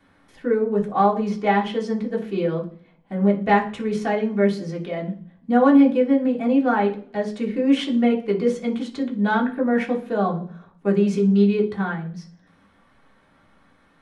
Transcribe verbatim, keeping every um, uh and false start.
through with all these dashes into the field, and went back to reciting verses again. No one had given me any light as to who should make the disinterested, non-commercial film for these immediate times.